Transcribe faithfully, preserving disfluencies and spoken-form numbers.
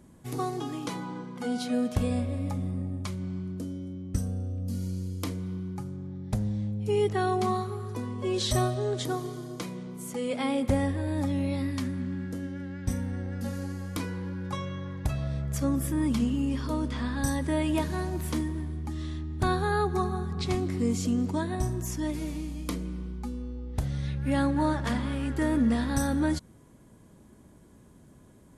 梦里的秋天，遇到我一生中最爱的人，从此以后他的样子把我整颗心灌醉，让我爱得那么